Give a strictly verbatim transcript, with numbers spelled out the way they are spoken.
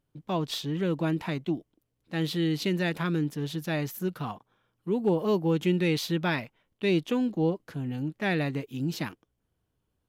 抱持乐观态度，但是现在他们则是在思考，如果俄国军队失败，对中国可能带来的影响。